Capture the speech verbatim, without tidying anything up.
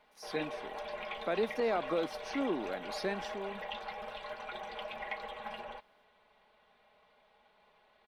sinful. But if they are both true and essential,